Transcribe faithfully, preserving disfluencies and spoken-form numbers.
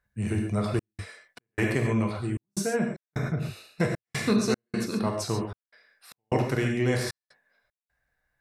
mich heute noch ein bisschen bewegen und noch ein bisschen raus. Also jetzt gerade so vordringlich